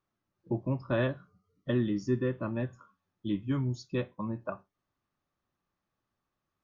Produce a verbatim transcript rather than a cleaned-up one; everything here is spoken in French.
Au contraire, elle les aidait à mettre les vieux mousquets en état.